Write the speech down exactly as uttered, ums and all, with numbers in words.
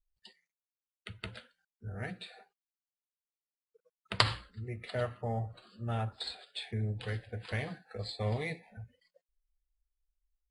All right. Be careful not to break the frame. Go slowly.